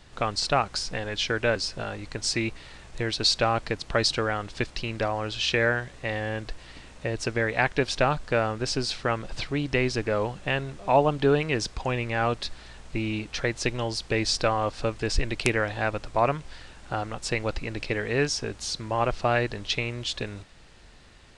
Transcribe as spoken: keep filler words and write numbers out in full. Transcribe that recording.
on stocks, and it sure does. Uh, you can see there's a stock, it's priced around fifteen dollars a share, and it's a very active stock. Uh, this is from three days ago, and all I'm doing is pointing out the trade signals based off of this indicator I have at the bottom. Uh, I'm not saying what the indicator is. It's modified and changed and